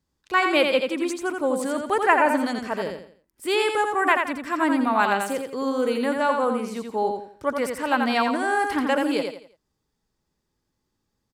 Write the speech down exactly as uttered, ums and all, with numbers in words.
Climate एक्टिभिस्टफोरखौ जोबोद रागा जोंनो ओंखारो, जेबो प्रडाक्टिभ खामानि मावालासे ओरैनो गाव गावनि जिउखौ प्रटेस्ट खालामनायावनो थांगारहोयो।